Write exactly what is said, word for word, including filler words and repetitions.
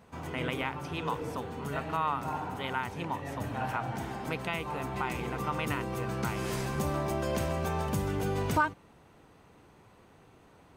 ในระยะที่เหมาะสมแล้วก็เวลาที่เหมาะสมนะครับไม่ใกล้เกินไปแล้วก็ไม่นานเกินไป